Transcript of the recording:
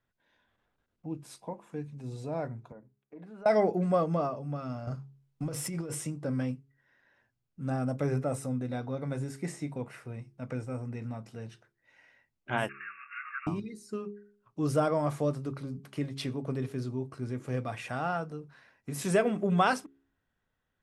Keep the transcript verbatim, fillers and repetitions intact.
Putz, qual que foi que eles usaram, cara? Eles usaram uma, uma, uma, uma sigla assim também na, na apresentação dele agora, mas eu esqueci qual que foi na apresentação dele no Atlético. Ah, Isso, usaram a foto do, Cru- que ele tirou quando ele fez o gol, que o Cruzeiro foi rebaixado. Eles fizeram o máximo